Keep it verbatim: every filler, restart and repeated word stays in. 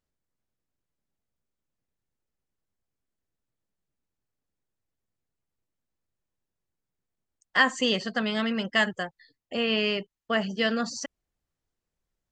Ah, sí, eso también a mí me encanta. Eh, pues yo no sé.